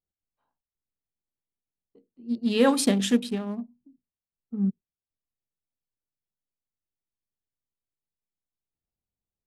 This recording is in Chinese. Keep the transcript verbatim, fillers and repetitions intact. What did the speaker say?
也也有显示屏，嗯。